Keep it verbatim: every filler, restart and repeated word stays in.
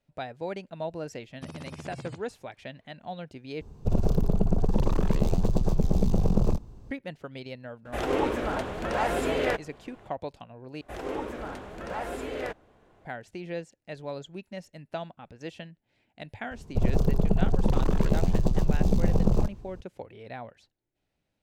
by avoiding immobilization and excessive wrist flexion and ulnar deviation. Treatment for median nerve neuropathy is acute carpal tunnel relief, paresthesias, as well as weakness in thumb opposition, and paresthesias that do not respond to reduction and last greater than twenty-four to forty-eight hours.